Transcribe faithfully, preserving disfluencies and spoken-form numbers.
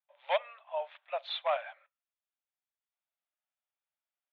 Vonn auf Platz zwei.